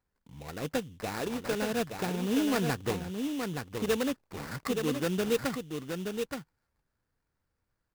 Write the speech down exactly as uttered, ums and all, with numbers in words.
मलाई त गाडी चलाएर जानै मन लाग्दैन मन लाग्दैन किनभने त्यहाँको दुर्गन्धले त दुर्गन्धले त